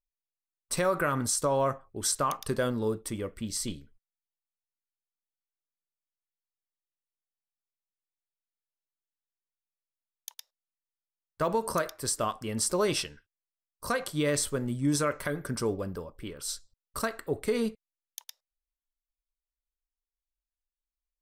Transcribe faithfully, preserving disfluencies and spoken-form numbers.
Telegram installer will start to download to your P C. Double-click to start the installation. Click Yes when the User Account Control window appears. Click OK